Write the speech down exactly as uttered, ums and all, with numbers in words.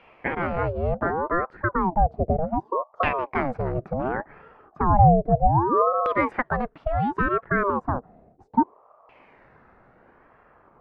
아내가 예방과 처벌도 제대로 할 수 있지 않을까 생각이 드네요. 서울의 인터뷰 이번 사건의 피의자를 포함해서